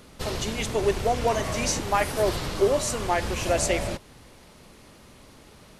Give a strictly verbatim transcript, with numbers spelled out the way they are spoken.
From Genius, but with one one, a decent micro, awesome micro, should I say, from